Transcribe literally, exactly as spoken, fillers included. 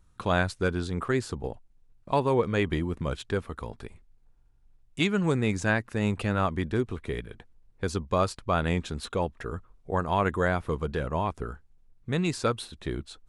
class that is increasable, although it may be with much difficulty. Even when the exact thing cannot be duplicated, as a bust by an ancient sculptor or an autograph of a dead author, many substitutes